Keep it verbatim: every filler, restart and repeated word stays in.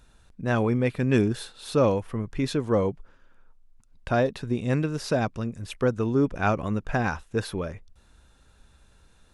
Now we make a noose, so, from a piece of rope, tie it to the end of the sapling and spread the loop out on the path this way.